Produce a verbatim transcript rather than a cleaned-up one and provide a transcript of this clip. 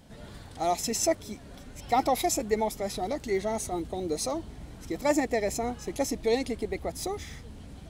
Alors c'est ça qui... Quand on fait cette démonstration-là, que les gens se rendent compte de ça, ce qui est très intéressant, c'est que là, c'est plus rien que les Québécois de souche.